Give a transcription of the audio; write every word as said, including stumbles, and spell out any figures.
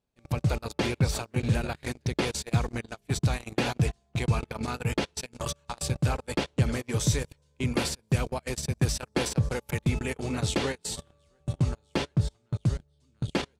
Me faltan las birrias, abrirle a la gente que se arme la fiesta en grande. Que valga madre, se nos hace tarde, ya medio sed. Y no es sed de agua, es sed de cerveza, preferible unas Reds. Unas Reds, unas Reds, unas Reds.